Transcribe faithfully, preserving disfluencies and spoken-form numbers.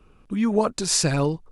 Do you want to sell?